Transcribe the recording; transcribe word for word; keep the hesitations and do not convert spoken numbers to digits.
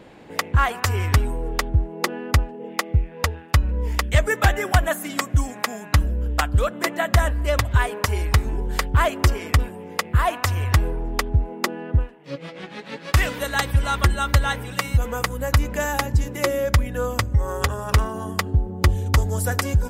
I tell you, everybody wanna see you do good, but not better than them. I tell you, I tell you, I tell you. Live the life you love and love the life you live. Mama vunatika chide bwino. Kongo satiku